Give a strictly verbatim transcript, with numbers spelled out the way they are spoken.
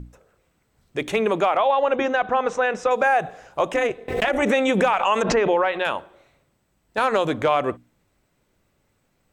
The kingdom of God. Oh, I want to be in that promised land so bad. Okay, everything you've got on the table right now. Now, I don't know that God